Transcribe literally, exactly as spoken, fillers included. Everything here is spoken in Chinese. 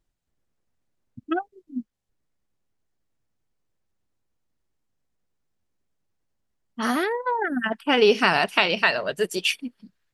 啊，太厉害了，太厉害了！我自己去。